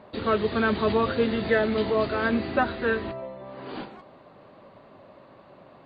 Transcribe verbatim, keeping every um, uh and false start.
کار بکنم هوا خیلی گرمه واقعا سخته.